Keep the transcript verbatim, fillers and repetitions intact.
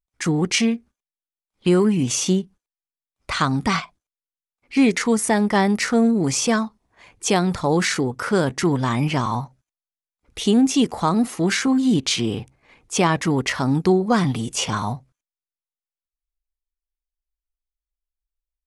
竹枝，刘禹锡。唐代。日出三竿春雾消，江头暑客住兰饶。停骑狂扶书一纸，家住成都万里桥。